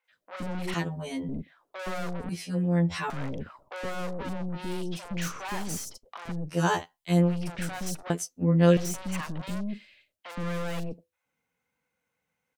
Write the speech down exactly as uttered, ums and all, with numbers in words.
or when we've had a win, or we feel more empowered, or when we can trust our gut and we trust what we're noticing happening, and we're like,